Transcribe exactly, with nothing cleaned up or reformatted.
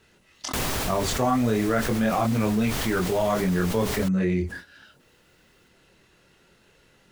I'll strongly recommend, I'm going to link to your blog and your book in the